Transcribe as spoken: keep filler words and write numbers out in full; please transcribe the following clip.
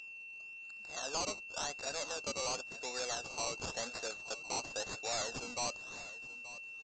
Yeah, a lot of, like, I don't know that a lot of people realize how extensive the process was, and that